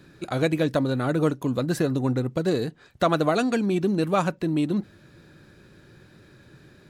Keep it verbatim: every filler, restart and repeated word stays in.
அகதிகள் தமது நாடுகளுக்குள் வந்து சேர்ந்து கொண்டிருப்பது தமது வளங்கள் மீதும் நிர்வாகத்தின் மீதும்